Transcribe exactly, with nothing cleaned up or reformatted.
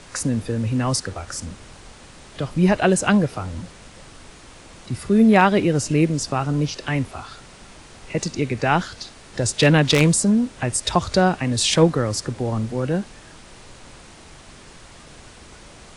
Erwachsenenfilme hinausgewachsen. Doch wie hat alles angefangen? Die frühen Jahre ihres Lebens waren nicht einfach. Hättet ihr gedacht, dass Jenna Jameson als Tochter eines Showgirls geboren wurde?